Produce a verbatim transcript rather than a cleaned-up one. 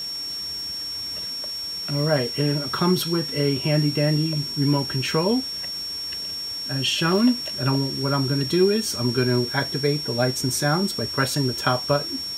Alright, and it comes with a handy dandy remote control as shown. And I'm, what I'm going to do is I'm going to activate the lights and sounds by pressing the top button